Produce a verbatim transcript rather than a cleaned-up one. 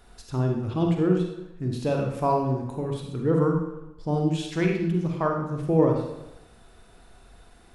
This time the hunters, instead of following the course of the river, plunged straight into the heart of the forest.